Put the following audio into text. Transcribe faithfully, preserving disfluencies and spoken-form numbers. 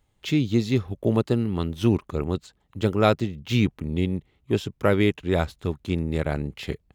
چھِ یہِ زِ حکوٗمتَن منظور کٔرمٕژ جنگلاتٕچ جیپ نِنۍ یوٚس پرائیویٹ ریاستَو کِنۍ نیران چھِ۔